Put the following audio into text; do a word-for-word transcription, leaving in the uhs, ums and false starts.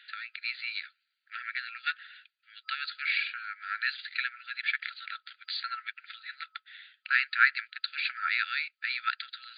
محتوى انجليزي او مهما كان اللغه مضطر تخش مع ناس بتتكلم اللغه دي بشكل طلق وتستنى لما يكونوا فاضيين لك. لا انت عادي ممكن تخش مع اي اي اي وقت وتفضل